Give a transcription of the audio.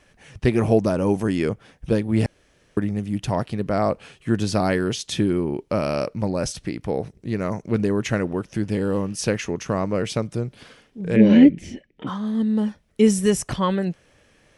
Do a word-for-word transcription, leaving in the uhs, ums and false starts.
they could hold that over you. Like, we have a recording of you talking about your desires to uh, molest people, you know, when they were trying to work through their own sexual trauma or something. What? And, um, is this common